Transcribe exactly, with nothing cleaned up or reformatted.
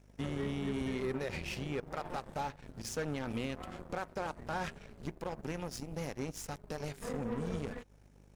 de energia, para tratar de saneamento, para tratar de problemas inerentes à telefonia.